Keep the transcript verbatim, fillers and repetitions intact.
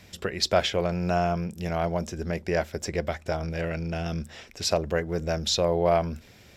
It's pretty special, and um, you know, I wanted to make the effort to get back down there and um, to celebrate with them. So um,